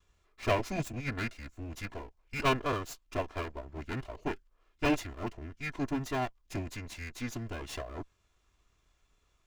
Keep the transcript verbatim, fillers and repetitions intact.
少数族裔媒体服务机构 E M S 召开网络研讨会，邀请儿童医科专家就近期激增的小儿